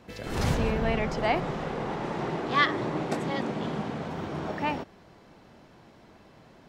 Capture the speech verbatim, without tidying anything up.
See you later today? Yeah, totally. Okay.